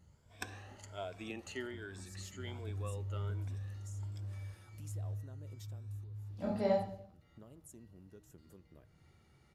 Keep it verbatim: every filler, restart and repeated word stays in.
Uh, the interior is extremely well done. Diese Aufnahme entstand vor neunzehnhundertfünfundneunzig.